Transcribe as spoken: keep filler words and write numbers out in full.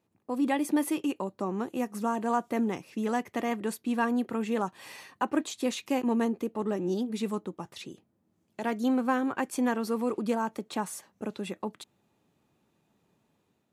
Povídali jsme si i o tom, jak zvládala temné chvíle, které v dospívání prožila a proč těžké momenty podle ní k životu patří. Radím vám, ať si na rozhovor uděláte čas, protože občas